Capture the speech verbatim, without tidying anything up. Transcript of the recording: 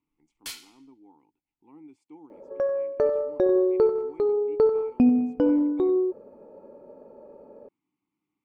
From around the world, learn the stories behind each one, and enjoy unique bottles inspired by